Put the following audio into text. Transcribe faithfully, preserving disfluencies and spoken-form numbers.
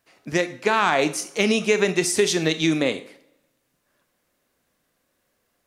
that guides any given decision that you make.